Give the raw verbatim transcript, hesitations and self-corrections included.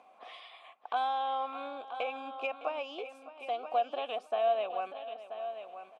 Um, ¿En qué país se encuentra el estadio de Wembley?